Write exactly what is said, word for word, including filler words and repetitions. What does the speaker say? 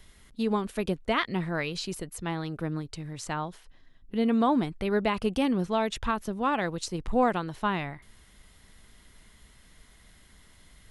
"You won't forget that in a hurry," she said, smiling grimly to herself. But in a moment they were back again with large pots of water, which they poured on the fire.